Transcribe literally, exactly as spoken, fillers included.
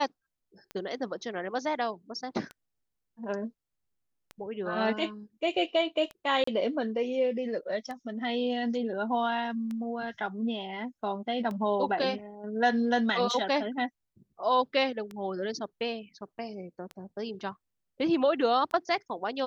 từ nãy giờ vẫn chưa nói đến budget đâu. Budget Ừ. mỗi đứa Ờ, cái cái cái cái cái cây để mình đi đi lựa, chắc mình hay đi lựa hoa mua trồng ở nhà á. Còn cái đồng hồ ok. bạn ờ, lên lên mạng Ờ search ok. thử ha. Ok, đồng hồ rồi lên Shopee. Shopee thì tớ tớ tớ tìm cho. Thế thì mỗi đứa budget khoảng bao nhiêu